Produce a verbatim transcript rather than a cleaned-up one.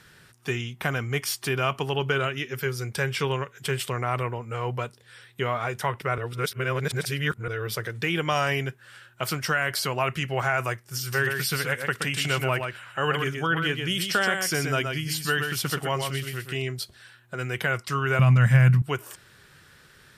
they kind of mixed it up a little bit. If it was intentional or, intentional or not, I don't know. But, you know, I talked about it. There was like a data mine of some tracks. So a lot of people had like this very, very specific, specific expectation, expectation of like, of like we're going to get, we're going to get these tracks, tracks and, and like, like these very specific, specific ones from each of the games. And then they kind of threw that on their head with